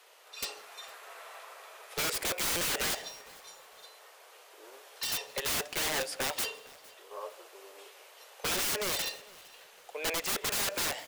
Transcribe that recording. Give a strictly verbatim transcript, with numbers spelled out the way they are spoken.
तो इसका क्या इलाज है? इलाज क्या है उसका? कोई इलाज नहीं है, खुलने नीचे पड़ जाता है।